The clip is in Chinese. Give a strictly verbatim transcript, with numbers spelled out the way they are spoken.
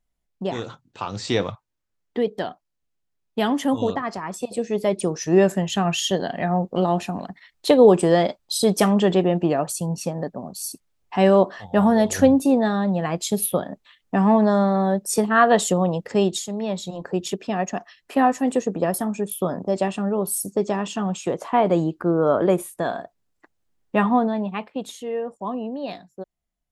呀，是螃蟹吗？对的。阳澄湖呃，大闸蟹就是在九十月份上市的，然后捞上来，这个我觉得是江浙这边比较新鲜的东西。还有，然后呢，春哦，季呢你来吃笋，然后呢，其他的时候你可以吃面食，你可以吃片儿串，片儿串就是比较像是笋，再加上肉丝，再加上雪菜的一个类似的。然后呢，你还可以吃黄鱼面和